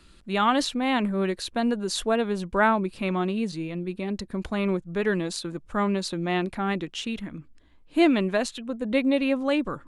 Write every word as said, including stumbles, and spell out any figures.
The honest man who had expended the sweat of his brow became uneasy, and began to complain with bitterness of the proneness of mankind to cheat him, him invested with the dignity of labor.